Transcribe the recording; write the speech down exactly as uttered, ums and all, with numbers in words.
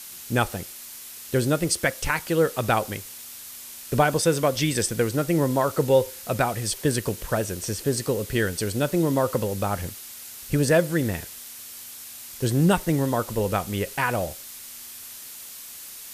Nothing. There's nothing spectacular about me. The Bible says about Jesus that there was nothing remarkable about his physical presence, his physical appearance. There was nothing remarkable about him. He was every man. There's nothing remarkable about me at all.